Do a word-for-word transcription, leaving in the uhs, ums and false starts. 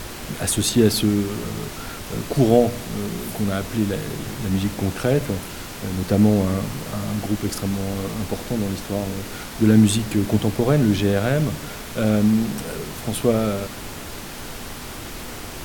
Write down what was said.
associé à ce courant qu'on a appelé la, la musique concrète, notamment un, un groupe extrêmement important dans l'histoire de la musique contemporaine, le G R M. Euh, François